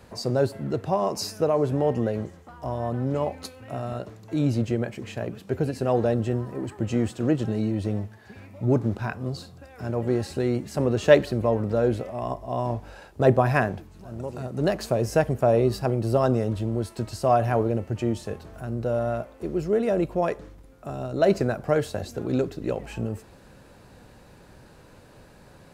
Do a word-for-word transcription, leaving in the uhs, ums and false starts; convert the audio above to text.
So those, the parts that I was modelling are not uh, easy geometric shapes. Because it's an old engine, it was produced originally using wooden patterns, and obviously some of the shapes involved with those are, are made by hand. Uh, the next phase, the second phase, having designed the engine, was to decide how we were going to produce it. And uh, it was really only quite uh, late in that process that we looked at the option of